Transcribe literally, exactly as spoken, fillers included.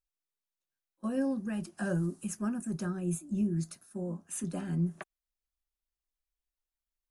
Oil red O is one of the dyes used for Sudan.